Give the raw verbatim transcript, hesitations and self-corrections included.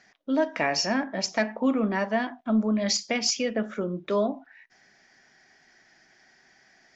La casa està coronada amb una espècie de frontó